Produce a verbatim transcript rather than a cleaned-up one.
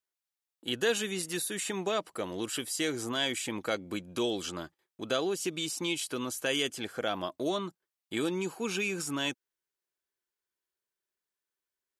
И даже вездесущим бабкам, лучше всех знающим, как быть должно, удалось объяснить, что настоятель храма он, и он не хуже их знает.